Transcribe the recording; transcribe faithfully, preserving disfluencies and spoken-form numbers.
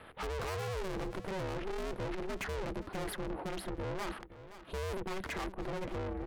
Having the promotion, they can retrieve the place where the horse had been left. He is backtracked with one of them.